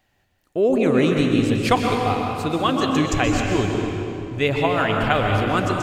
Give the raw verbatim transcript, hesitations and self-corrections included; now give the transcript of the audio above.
All you're eating is a chocolate bar. So the ones that do taste good, they're higher in calories. The ones that